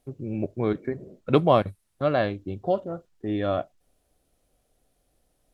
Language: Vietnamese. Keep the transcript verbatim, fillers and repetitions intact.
một người chuyên, đúng rồi, nó là chuyện code đó thì ờ,